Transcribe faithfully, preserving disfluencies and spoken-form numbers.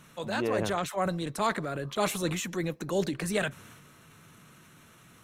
Oh, that's yeah. why Josh wanted me to talk about it. Josh was like, you should bring up the gold dude because he had a